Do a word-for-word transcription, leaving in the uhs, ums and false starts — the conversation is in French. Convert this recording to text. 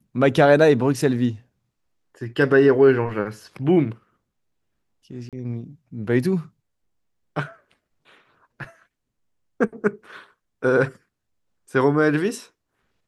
Macarena et Bruxelles Vie. C'est Caballero et Jean Jass. Boum. Qu'est-ce que- Pas du tout. Euh, c'est Romain Elvis?